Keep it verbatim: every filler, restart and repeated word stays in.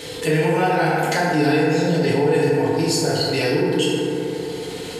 Tenemos una gran cantidad de niños, de jóvenes deportistas, de adultos